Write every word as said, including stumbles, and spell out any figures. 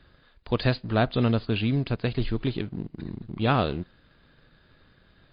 Protest bleibt, sondern das Regime tatsächlich wirklich, ja,